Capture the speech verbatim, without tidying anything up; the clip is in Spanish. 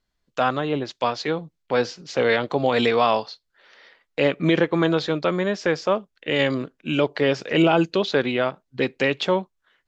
ventana y el espacio pues se vean como elevados. Eh, mi recomendación también es esa. Em, lo que es el alto sería de techo